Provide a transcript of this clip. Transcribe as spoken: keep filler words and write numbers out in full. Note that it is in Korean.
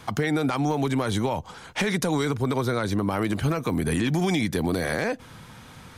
앞에 있는 나무만 보지 마시고 헬기 타고 위에서 본다고 생각하시면 마음이 좀 편할 겁니다. 일부분이기 때문에.